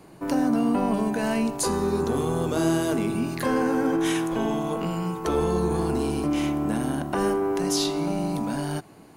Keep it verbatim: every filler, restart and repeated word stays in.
たのがいつの間にか本当になってしまう